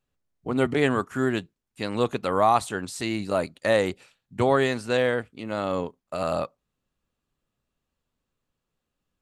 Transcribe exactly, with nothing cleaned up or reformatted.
when they're being recruited can look at the roster and see like, hey, Dorian's there, you know, uh,